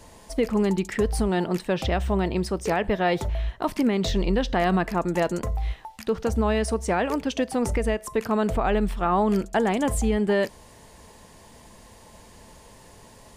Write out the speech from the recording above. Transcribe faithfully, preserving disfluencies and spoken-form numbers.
Auswirkungen die Kürzungen und Verschärfungen im Sozialbereich auf die Menschen in der Steiermark haben werden. Durch das neue Sozialunterstützungsgesetz bekommen vor allem Frauen, Alleinerziehende,